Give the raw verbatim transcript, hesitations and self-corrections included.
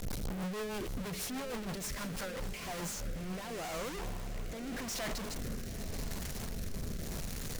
the, the feeling of discomfort has mellowed, then you can start to